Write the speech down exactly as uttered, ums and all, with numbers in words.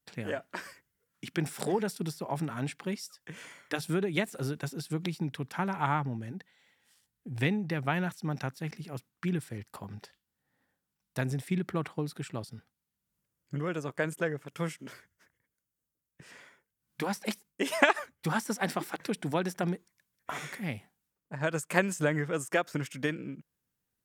klären. Ja. Ich bin froh, dass du das so offen ansprichst. Das würde jetzt, also das ist wirklich ein totaler Aha-Moment. Wenn der Weihnachtsmann tatsächlich aus Bielefeld kommt, dann sind viele Plotholes geschlossen. Man wollte das auch ganz lange vertuschen. Du hast echt, ja. Du hast das einfach vertuscht. Du wolltest damit, okay. Er hat das ganz lange, also es gab so eine Studenten,